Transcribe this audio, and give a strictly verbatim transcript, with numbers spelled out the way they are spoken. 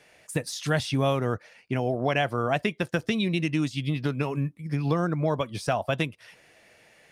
that stress you out, or, you know, or whatever. I think that the thing you need to do is you need to know, learn more about yourself. I think